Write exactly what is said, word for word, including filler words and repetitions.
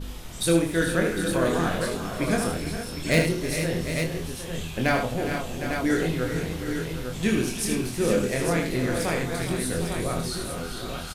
So we fear traitors for our lives because of it. Ed did this thing, Ed did this thing. And now behold, we are in your hand. Do as it seems good and right in your sight to do so to us.